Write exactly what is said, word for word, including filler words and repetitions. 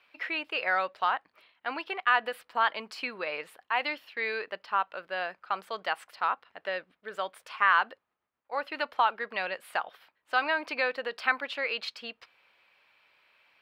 We create the arrow plot, and we can add this plot in two ways, either through the top of the COMSOL desktop at the Results tab, or through the plot group node itself. So I'm going to go to the temperature H T